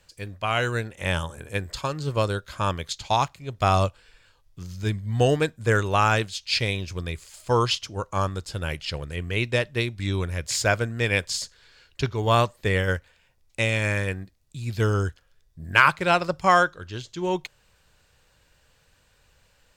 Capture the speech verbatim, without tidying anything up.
and Byron Allen and tons of other comics talking about the moment their lives changed when they first were on The Tonight Show, and they made that debut and had seven minutes to go out there and either knock it out of the park or just do okay.